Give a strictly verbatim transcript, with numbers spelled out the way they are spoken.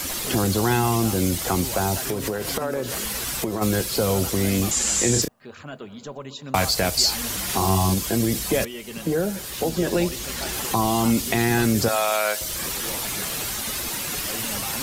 turns around and comes back with where it started. We run this, so we in this five steps, um, and we get here ultimately, um, and. Uh,